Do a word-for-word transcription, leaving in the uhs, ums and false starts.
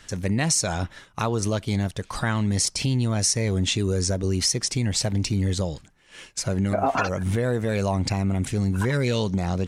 To Vanessa, I was lucky enough to crown Miss Teen U S A when she was, I believe, sixteen or seventeen years old. So I've known her for a very, very long time, and I'm feeling very old now that